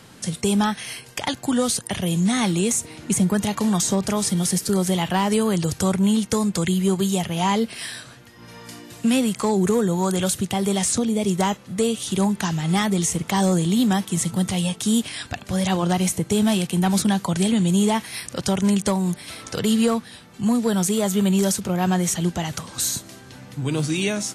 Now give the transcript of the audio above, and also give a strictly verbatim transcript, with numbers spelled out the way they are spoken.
El tema cálculos renales, y se encuentra con nosotros en los estudios de la radio el doctor Nilton Toribio Villarreal, médico urólogo del Hospital de la Solidaridad de Girón Camaná del Cercado de Lima, quien se encuentra ahí aquí para poder abordar este tema y a quien damos una cordial bienvenida. Doctor Nilton Toribio, muy buenos días, bienvenido a su programa de Salud para Todos. Buenos días,